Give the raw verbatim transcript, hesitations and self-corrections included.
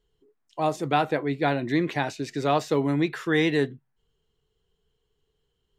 also about that we got on Dreamcasters, because also when we created